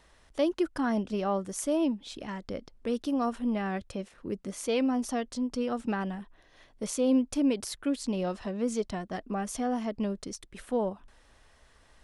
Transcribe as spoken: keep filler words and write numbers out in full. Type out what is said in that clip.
"Thank you kindly all the same," she added, breaking off her narrative with the same uncertainty of manner, the same timid scrutiny of her visitor that Marcella had noticed before.